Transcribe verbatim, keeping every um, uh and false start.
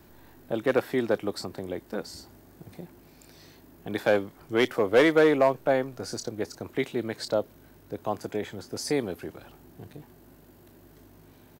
I will get a field that looks something like this. Okay. And if I wait for a very, very long time, the system gets completely mixed up, the concentration is the same everywhere. Okay.